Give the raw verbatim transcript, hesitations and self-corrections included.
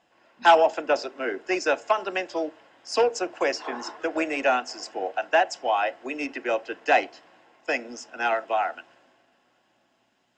How often does it move? These are fundamental sorts of questions that we need answers for, and that's why we need to be able to date things in our environment.